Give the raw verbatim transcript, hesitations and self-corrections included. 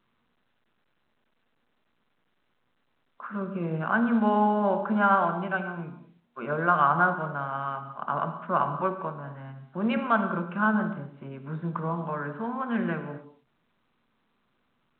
그러게. 아니, 뭐, 그냥 언니랑 형 뭐 연락 안 하거나, 아, 앞으로 안 볼 거면은 본인만 그렇게 하면 되지. 무슨 그런 거를 소문을 내고.